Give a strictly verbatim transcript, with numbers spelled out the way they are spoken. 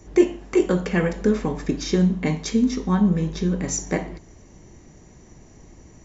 Take, take a character from fiction and change one major aspect